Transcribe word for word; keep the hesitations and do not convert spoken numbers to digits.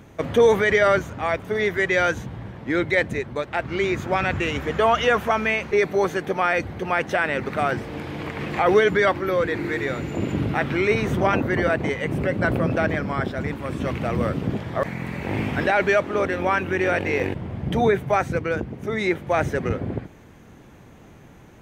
Two videos or three videos, you'll get it, but at least one a day. If you don't hear from me, they post it to my to my channel, because I will be uploading videos. At least one video a day. Expect that from Daniel Marshall, Infrastructural Work. And I'll be uploading one video a day. Two if possible, three if possible.